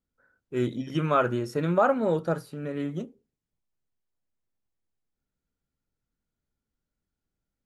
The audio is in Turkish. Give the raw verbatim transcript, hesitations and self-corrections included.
e, ilgin var diye. Senin var mı o tarz filmlere ilgin?